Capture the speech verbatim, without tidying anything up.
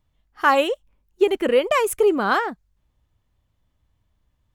High, எனக்கு ரெண்டு ஐஸ்கிரீமா?